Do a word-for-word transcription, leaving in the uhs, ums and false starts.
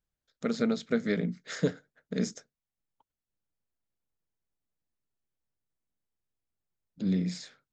Personas prefieren. Esto. Listo.